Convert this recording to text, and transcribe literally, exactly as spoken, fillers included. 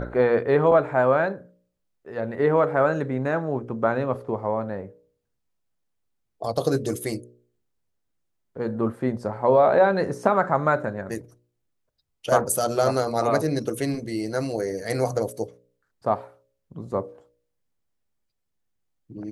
ايه هو الحيوان يعني ايه هو الحيوان اللي بينام وبتبقى عينيه مفتوحة وهو نايم؟ اعتقد الدولفين. الدولفين صح، هو يعني السمك عامة يعني. مش عارف، صح بس اللي انا صح معلوماتي اه. ان الدولفين بينام وعين واحده مفتوحه. صح بالظبط.